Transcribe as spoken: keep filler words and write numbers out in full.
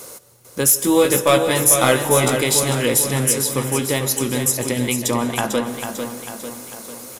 The Stewart Apartments are co-educational residences for full-time students attending John Abbott